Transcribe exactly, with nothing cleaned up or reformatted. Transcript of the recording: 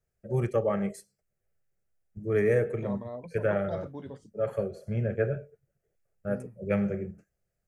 بوري طبعا يكسب. بوري ده كل اه، ما ما انا بس كده توقعت البوري بس. فراخ وسمينه كده مم. هتبقى جامده جدا.